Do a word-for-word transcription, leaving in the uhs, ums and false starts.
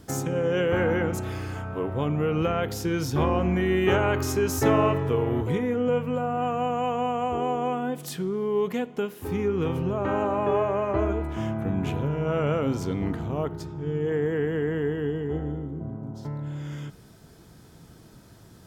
where one relaxes on the axis of the wheel of life to get the feel of life from jazz and cocktails.